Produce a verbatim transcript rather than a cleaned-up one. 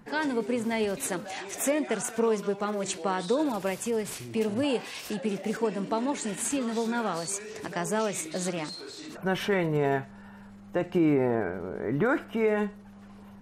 Ханова признается, в центр с просьбой помочь по дому обратилась впервые и перед приходом помощниц сильно волновалась. Оказалось, зря. Отношения такие легкие,